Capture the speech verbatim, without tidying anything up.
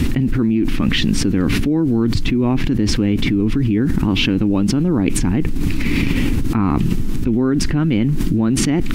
and permute functions. So there are four words, two off to this way, two over here. I'll show the ones on the right side. Um, the words come in one set,